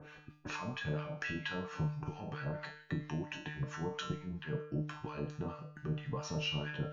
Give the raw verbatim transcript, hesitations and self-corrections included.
Pfandherr Peter von Bromberg gebot den Vorträgen der Obwaldner über die Wasserscheide